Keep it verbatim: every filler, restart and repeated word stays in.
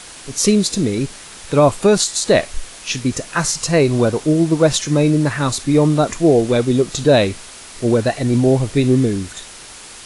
It seems to me that our first step should be to ascertain whether all the rest remain in the house beyond that wall where we look today, or whether any more have been removed.